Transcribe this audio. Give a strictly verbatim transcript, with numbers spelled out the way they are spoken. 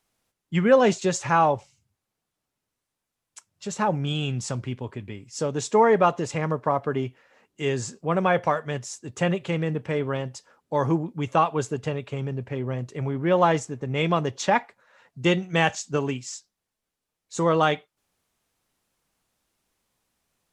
you realize just how, just how mean some people could be. So the story about this Hammer property is one of my apartments, the tenant came in to pay rent, or who we thought was the tenant came in to pay rent. And we realized that the name on the check didn't match the lease. So we're like,